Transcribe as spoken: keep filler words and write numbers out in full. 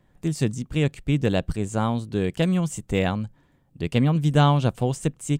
Il se dit préoccupé de la présence de camions-citernes, de camions de vidange à fosse septique